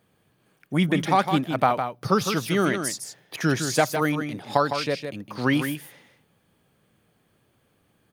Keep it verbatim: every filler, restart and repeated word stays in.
We've been, We've been talking, talking about, about perseverance, perseverance through, through suffering and hardship and grief.